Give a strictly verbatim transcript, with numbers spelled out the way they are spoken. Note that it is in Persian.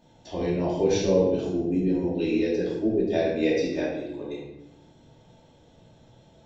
تا ناخوش را به خوبی به موقعیت خوب تربیتی تبدیل کنیم.